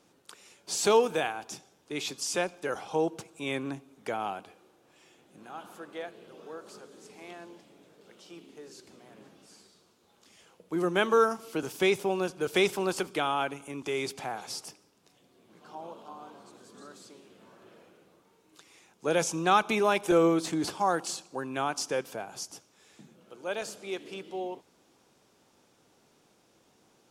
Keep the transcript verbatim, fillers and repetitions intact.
so that they should set their hope in God and not forget the works of his hand, but keep his commandments. We remember for the faithfulness, the faithfulness of God in days past. We call upon his mercy. Let us not be like those whose hearts were not steadfast, but let us be a people